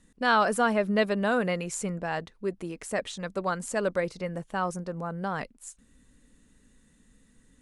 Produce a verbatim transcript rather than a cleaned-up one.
Now, as I have never known any Sinbad, with the exception of the one celebrated in the Thousand and One Nights,